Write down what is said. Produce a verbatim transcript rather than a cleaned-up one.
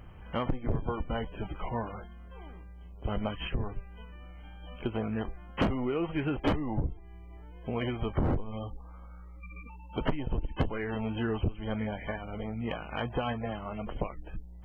I don't think it reverted back to the car, but I'm not sure. Because I never poo. It looks like it says poo. Only because the uh, the P is supposed to be player and the zero is supposed to be something I have. I mean, yeah, I die now and I'm fucked.